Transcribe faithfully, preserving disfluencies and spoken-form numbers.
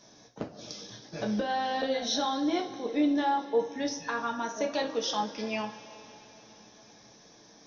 Ben, j'en ai pour une heure au plus à ramasser quelques champignons.